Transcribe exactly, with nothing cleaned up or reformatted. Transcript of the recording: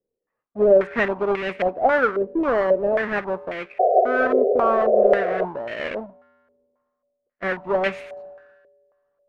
And I was kind of getting this, like, oh, we're here. Now I have this, like, thirty-five minute window of just